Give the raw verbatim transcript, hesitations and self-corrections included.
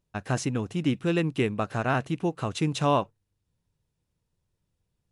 คาสิโนที่ดีเพื่อเล่นเกมบาคาร่าที่พวกเขาชื่นชอบ